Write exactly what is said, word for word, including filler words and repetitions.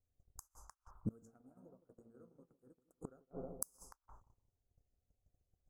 nogihamya ngu bakagendera omu motoka erikutukura